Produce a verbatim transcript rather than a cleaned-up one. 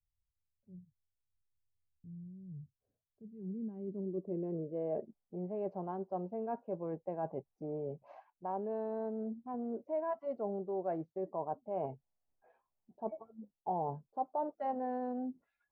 음. 음. 그지 우리 나이 정도 되면 이제 인생의 전환점 생각해 볼 때가 됐지. 나는 한 세 가지 정도가 있을 것 같아. 첫 번, 어, 첫 번째는